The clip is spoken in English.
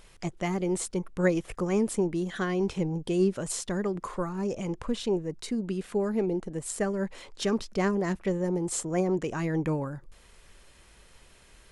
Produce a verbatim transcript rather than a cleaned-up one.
At that instant Braith, glancing behind him, gave a startled cry and, pushing the two before him into the cellar, jumped down after them and slammed the iron door.